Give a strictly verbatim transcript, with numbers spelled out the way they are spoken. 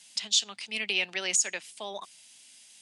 intentional community and really sort of full